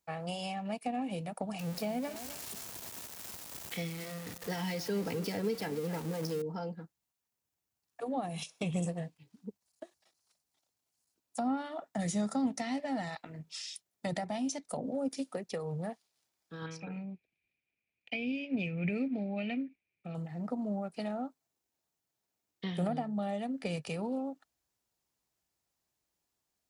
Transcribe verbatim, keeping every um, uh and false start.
Mà nghe mấy cái đó thì nó cũng hạn chế lắm. À, là hồi xưa bạn chơi mấy trò vận động là nhiều hơn hả? Đúng rồi. Có, hồi xưa có một cái đó là, người ta bán sách cũ ở trước cửa trường á, À. xong thấy nhiều đứa mua lắm, mà mình hổng có mua cái đó. Tụi nó À. đam mê lắm kìa, kiểu